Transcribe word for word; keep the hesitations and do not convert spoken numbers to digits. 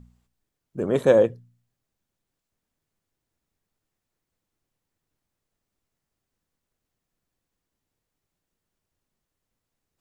หรือไม่เคย